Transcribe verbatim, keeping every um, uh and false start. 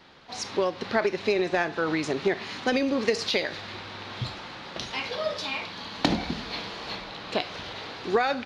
Well, the, probably the fan is on for a reason. Here, let me move this chair. I can move the chair. Okay. Rug